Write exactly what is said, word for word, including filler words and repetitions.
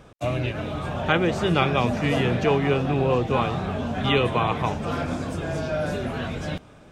台北市南港区研究院路二段一二八号。